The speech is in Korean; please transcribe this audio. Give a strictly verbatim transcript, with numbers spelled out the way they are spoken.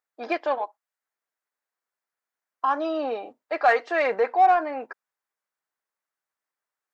이게 좀, 어- 아니, 그러니까 애초에 내 거라는